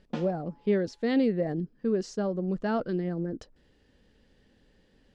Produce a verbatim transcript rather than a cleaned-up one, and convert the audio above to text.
Well, here is Fanny then, who is seldom without an ailment.